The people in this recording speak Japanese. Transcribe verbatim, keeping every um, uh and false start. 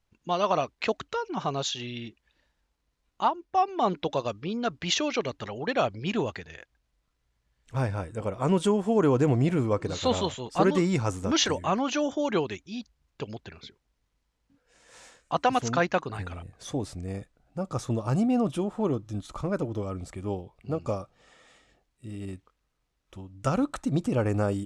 まあだから極端な話、アンパンマンとかがみんな美少女だったら俺らは見るわけで。はいはい。だからあの情報量でも見るわけだから、そうそうそう、それでいいはずだっていう。むしろあの情報量でいいって思ってるんですよ。頭使いたくないから。そうですね。なんかそのアニメの情報量ってちょっと考えたことがあるんですけど、うん、なんかえー、っとだるくて見てられない